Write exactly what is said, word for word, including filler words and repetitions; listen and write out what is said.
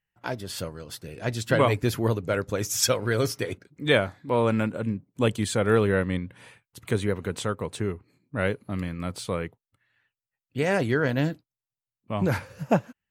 I just sell real estate. I just try well, to make this world a better place to sell real estate. Yeah. Well, and, and like you said earlier, I mean, it's because you have a good circle too, right? I mean, that's like. Yeah, you're in it. Well,